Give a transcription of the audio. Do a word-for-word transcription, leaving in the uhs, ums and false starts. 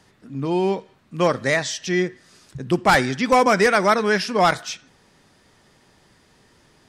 no nordeste do país. De igual maneira, agora no eixo norte.